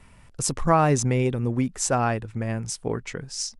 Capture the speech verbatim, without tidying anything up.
a surprise made on the weak side of man's fortress.